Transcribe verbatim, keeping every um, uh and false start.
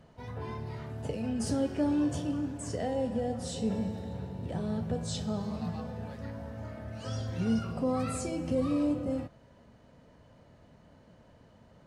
停在今天這一處也不錯，越過知己的。